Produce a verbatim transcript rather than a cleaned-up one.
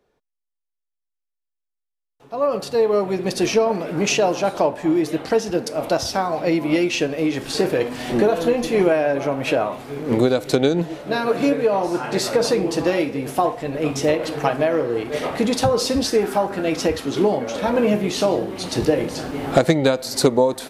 Hello, and today we're with Mister Jean-Michel Jacob, who is the president of Dassault Aviation Asia Pacific. Good afternoon to you, uh, Jean-Michel. Good afternoon. Now, here we are with discussing today the Falcon eight X primarily. Could you tell us, since the Falcon eight X was launched, how many have you sold to date? I think that it's about